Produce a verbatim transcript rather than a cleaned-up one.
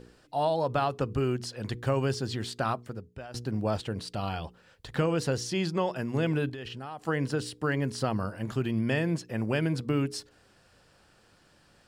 All about the boots, and Tecovas is your stop for the best in Western style. Tecovas has seasonal and limited edition offerings this spring and summer, including men's and women's boots.